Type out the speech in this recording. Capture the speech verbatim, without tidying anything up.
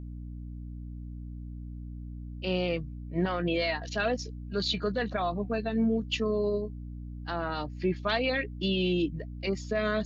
Eh, no, ni idea. ¿Sabes? Los chicos del trabajo juegan mucho a Free Fire y esa